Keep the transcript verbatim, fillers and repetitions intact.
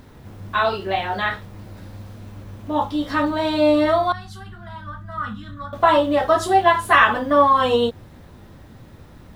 เอาอีกแล้วนะบอกกี่ครั้งแล้วให้ช่วยดูแลรถหน่อยยืมรถไปเนี่ยก็ช่วยรักษามันหน่อย